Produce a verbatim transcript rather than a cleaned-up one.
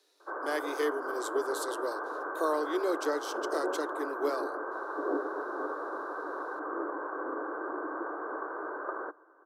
Maggie Haberman is with us as well. Carl, you know Judge uh, Chutkan well.